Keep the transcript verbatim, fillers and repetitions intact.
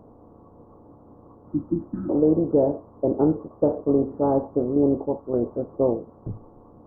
A lady deaths and unsuccessfully tries to reincorporate her soul.